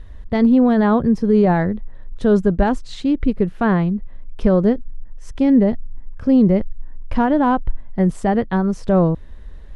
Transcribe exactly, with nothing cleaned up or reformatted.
Then he went out into the yard, chose the best sheep he could find, killed it, skinned it, cleaned it, cut it up, and set it on the stove.